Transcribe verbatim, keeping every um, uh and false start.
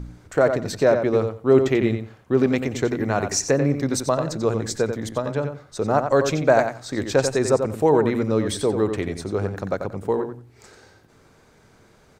tracking the scapula, rotating, really making sure that you're not extending through the spine. So go ahead and extend through your spine, John. So not arching back, so your chest stays up and forward even though you're still rotating. So go ahead and come back up and forward.